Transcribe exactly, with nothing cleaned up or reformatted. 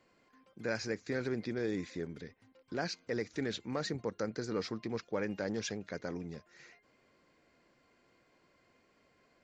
de las elecciones del veintiuno de diciembre, las elecciones más importantes de los últimos cuarenta años en Cataluña.